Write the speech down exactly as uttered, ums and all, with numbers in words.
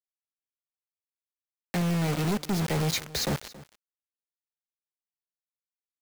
Аниме «Великий из бродячих псов».